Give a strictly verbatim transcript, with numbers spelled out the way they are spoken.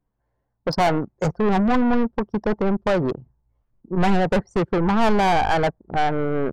O sea, estuvimos muy, muy poquito tiempo allí. Imagínate, si fuimos a la, a la, al,